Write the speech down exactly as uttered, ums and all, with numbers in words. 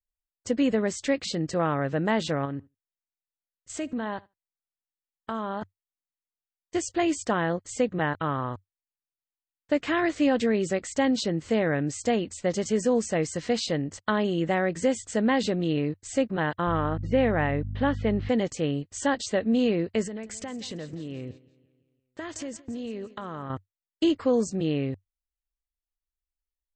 to be the restriction to R of a measure on sigma R display style sigma R. The Carathéodory's extension theorem states that it is also sufficient, that is there exists a measure mu sigma R zero plus infinity such that mu is an extension of mu. That is mu R equals mu.